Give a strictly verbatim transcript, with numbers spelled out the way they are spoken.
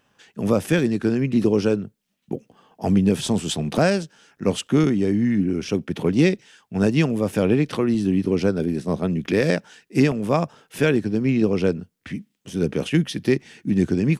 On va faire une économie de l'hydrogène. Bon, en mille neuf cent soixante-treize, lorsqu'il y a eu le choc pétrolier, on a dit on va faire l'électrolyse de l'hydrogène avec des centrales nucléaires et on va faire l'économie de l'hydrogène. Puis, on s'est aperçu que c'était une économie